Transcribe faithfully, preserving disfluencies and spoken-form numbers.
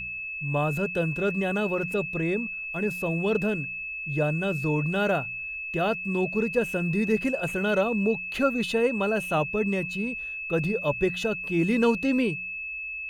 माझं तंत्रज्ञानावरचं प्रेम आणि संवर्धन यांना जोडणारा, त्यात नोकरीच्या संधीदेखील असणारा मुख्य विषय मला सापडण्याची कधी अपेक्षा केली नव्हती मी.